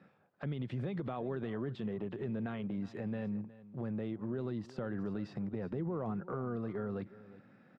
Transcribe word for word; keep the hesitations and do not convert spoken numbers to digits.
I mean, if you think about where they originated in the nineties, and then when they really started releasing, yeah, they were on early, early